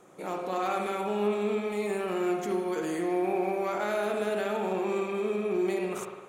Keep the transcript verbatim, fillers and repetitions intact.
أطعمهم من جوع وآمنهم من خوف